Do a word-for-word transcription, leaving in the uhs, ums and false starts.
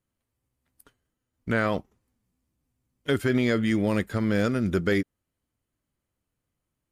Now, if any of you want to come in and debate